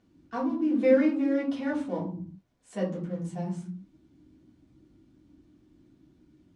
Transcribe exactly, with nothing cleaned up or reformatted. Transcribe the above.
"I will be very, very careful," said the princess.